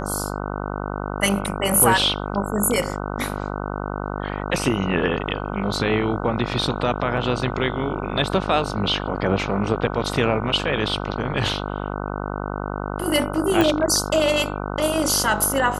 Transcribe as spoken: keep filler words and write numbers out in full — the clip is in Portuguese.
Tenho que pensar o Pois, que vou fazer. assim, eh, eu não sei o quão difícil está para arranjar emprego nesta fase, mas de qualquer das formas até podes tirar umas férias, se pretenderes. Poder podia, Acho que mas é, é chato tirar